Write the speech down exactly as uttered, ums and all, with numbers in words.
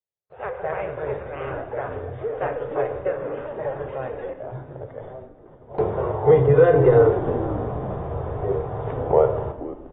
We do that again. What?